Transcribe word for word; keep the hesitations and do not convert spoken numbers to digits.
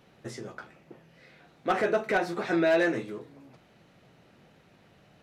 sidoo kale marka dadkaas ku xamaalanayo